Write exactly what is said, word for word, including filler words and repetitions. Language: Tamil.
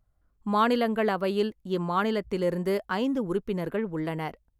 மாநிலங்களவையில் இம்மாநிலத்திலிருந்து ஐந்து உறுப்பினர்கள் உள்ளனர்.